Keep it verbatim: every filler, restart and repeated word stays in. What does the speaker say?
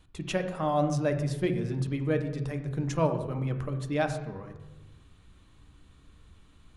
to check Hahn's latest figures and to be ready to take the controls when we approach the asteroid.